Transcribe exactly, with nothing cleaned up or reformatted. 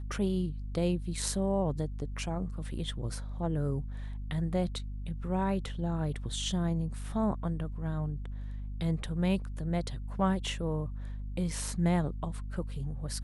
tree, Davy saw that the trunk of it was hollow, and that a bright light was shining far underground, and to make the matter quite sure, a smell of cooking was